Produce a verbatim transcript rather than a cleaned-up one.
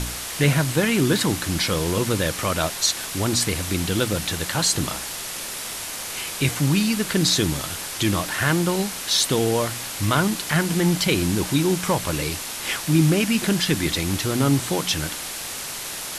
They have very little control over their products once they have been delivered to the customer. If we, the consumer, do not handle, store, mount and maintain the wheel properly, we may be contributing to an unfortunate